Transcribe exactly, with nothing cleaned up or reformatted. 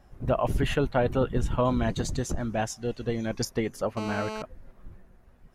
The official title is Her Majesty's Ambassador to the United States of America.